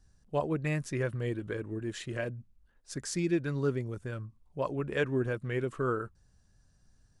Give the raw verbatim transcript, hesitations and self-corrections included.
What would Nancy have made of Edward if she had succeeded in living with him? What would Edward have made of her?